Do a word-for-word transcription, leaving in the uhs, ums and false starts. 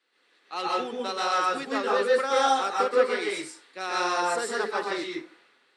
al punt de les vuit del vespre a tots aquells que s'hagin afegit